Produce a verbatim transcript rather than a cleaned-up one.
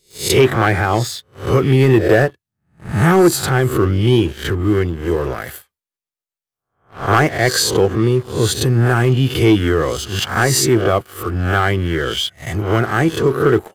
take my house, put me into debt. Now it's time for me to ruin your life. My ex stole from me close to ninety K euros, which I saved up for nine years. And when I took her to